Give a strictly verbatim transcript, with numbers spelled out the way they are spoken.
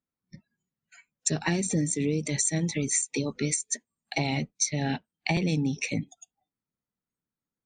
The Athens Reader Center is still based at uh, Ellinikon.